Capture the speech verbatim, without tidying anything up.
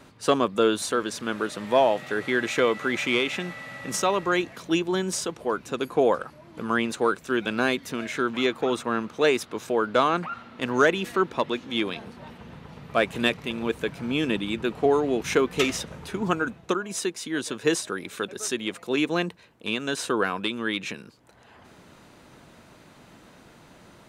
Some of those service members involved are here to show appreciation and celebrate Cleveland's support to the Corps. The Marines worked through the night to ensure vehicles were in place before dawn and ready for public viewing. By connecting with the community, the Corps will showcase two hundred thirty-six years of history for the city of Cleveland and the surrounding region.